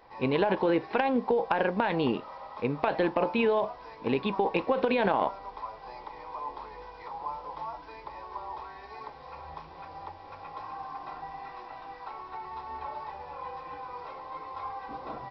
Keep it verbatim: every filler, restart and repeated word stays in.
en el arco de Franco Armani. Empata el partido el equipo ecuatoriano.